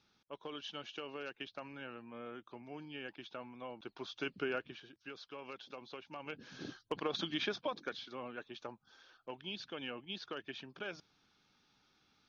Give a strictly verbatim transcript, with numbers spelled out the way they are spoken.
okolicznościowe, jakieś tam, nie wiem, komunie, jakieś tam, no, typu stypy, jakieś wioskowe, czy tam coś mamy po prostu gdzie się spotkać, no, jakieś tam ognisko, nie ognisko, jakieś imprezy.